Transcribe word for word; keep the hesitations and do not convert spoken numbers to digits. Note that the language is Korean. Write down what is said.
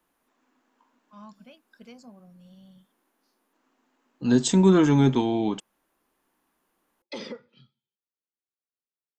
아, 그래? 그래서 그러네. 내 친구들 중에도